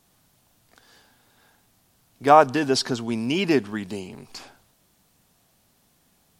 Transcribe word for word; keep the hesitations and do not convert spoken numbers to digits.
God did this because we needed redeemed.